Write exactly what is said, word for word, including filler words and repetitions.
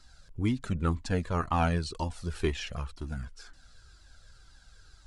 We could not take our eyes off the fish after that.